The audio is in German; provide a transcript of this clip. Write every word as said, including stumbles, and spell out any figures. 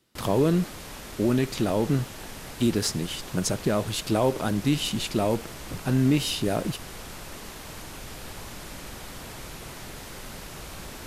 Trauen ohne Glauben geht es nicht. Man sagt ja auch, ich glaube an dich, ich glaube an mich. Ja, ich